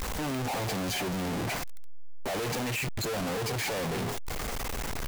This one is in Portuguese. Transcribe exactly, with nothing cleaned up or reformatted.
Por conta desse livro, a letra mexicana, outra febre.